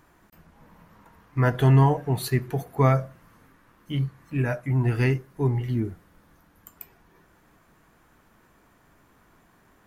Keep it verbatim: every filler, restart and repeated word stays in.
Maintenant on sait pourquoi il a une raie au milieu.